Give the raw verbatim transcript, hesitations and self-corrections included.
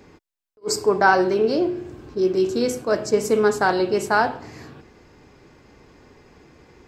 उसको डाल देंगे। ये देखिए इसको अच्छे से मसाले के साथ